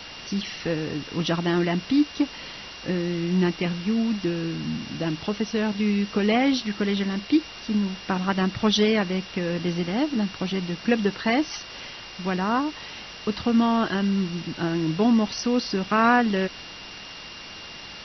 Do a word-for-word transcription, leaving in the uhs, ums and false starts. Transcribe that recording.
euh, au Jardin Olympique, euh, une interview d'un professeur du collège, du collège olympique, qui nous parlera d'un projet avec euh, les élèves, d'un projet de club de presse. Voilà. Autrement, un, un bon morceau sera le